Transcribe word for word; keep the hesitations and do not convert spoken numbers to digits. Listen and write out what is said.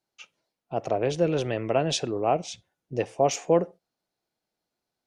a través de les membranes cel·lulars de fòsfor.